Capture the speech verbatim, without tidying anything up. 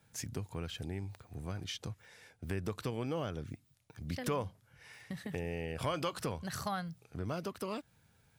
צידו כל השנים, כמובן, אשתו, ודוקטור נועה לוי, ביתו. נכון, דוקטור? נכון. ומה הדוקטורט?